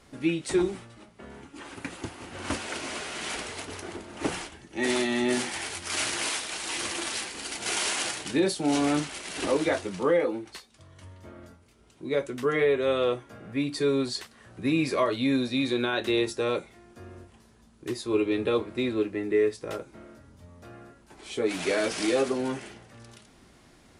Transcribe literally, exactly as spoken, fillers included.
V two. And this one, oh, we got the bread ones. We got the bread uh, V twos. These are used. These are not dead stock. This would have been dope if these would have been dead stock. Show you guys the other one.